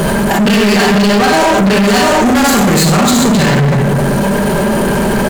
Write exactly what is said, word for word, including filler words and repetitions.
me ha regalado una sorpresa. Vamos a escuchar.